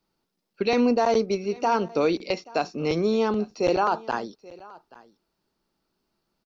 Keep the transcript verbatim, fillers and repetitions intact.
Fremdaj vizitantoj estas neniam celataj.